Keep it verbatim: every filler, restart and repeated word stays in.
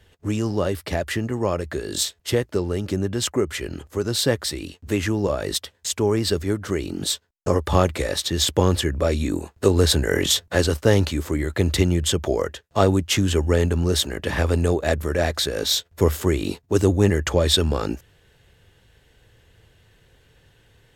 Real-life captioned eroticas. Check the link in the description for the sexy, visualized stories of your dreams. Our podcast is sponsored by you, the listeners. As a thank you for your continued support, I would choose a random listener to have a no-advert access for free with a winner twice a month.